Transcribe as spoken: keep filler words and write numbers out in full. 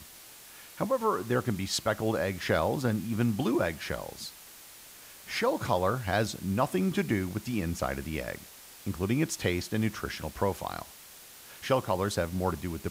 However, there can be speckled eggshells and even blue eggshells. Shell color has nothing to do with the inside of the egg, including its taste and nutritional profile. Shell colors have more to do with the